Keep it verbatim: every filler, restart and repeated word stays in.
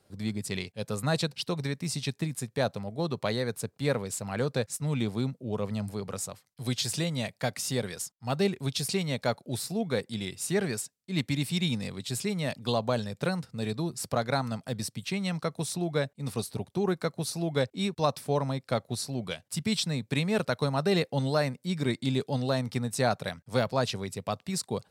двигателей. Это значит, что к две тысячи тридцать пятому году появятся первые самолеты с нулевым уровнем выбросов. Вычисление как сервис. Модель вычисления как услуга или сервис или периферийные вычисления – глобальный тренд наряду с программным обеспечением как услуга, инфраструктурой как услуга и платформой как услуга. Типичный пример такой модели – онлайн-игры или онлайн-кинотеатры. Вы оплачиваете подписку,